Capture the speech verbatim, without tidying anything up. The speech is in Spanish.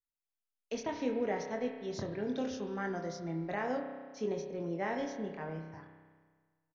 Esta figura está de pie sobre un torso humano desmembrado, sin extremidades ni cabeza.